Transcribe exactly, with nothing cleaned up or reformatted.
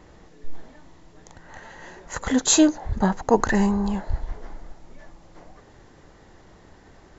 включи бабку гренни